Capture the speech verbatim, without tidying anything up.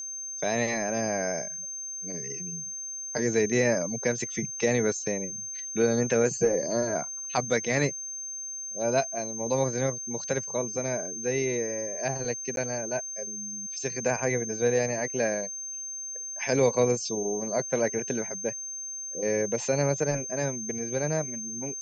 فيعني انا أنا يعني حاجه زي دي ممكن امسك فيك يعني، بس يعني لولا ان انت بس انا حبك يعني. لا أنا الموضوع بالنسبة لي مختلف خالص، انا زي اهلك كده. انا لا، الفسيخ ده حاجه بالنسبه لي يعني اكله حلوه خالص، ومن اكتر الاكلات اللي بحبها. آه، بس انا مثلا انا بالنسبه لي انا من